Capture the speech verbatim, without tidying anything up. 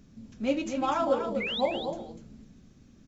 Maybe tomorrow, Maybe tomorrow it'll be cold. cold.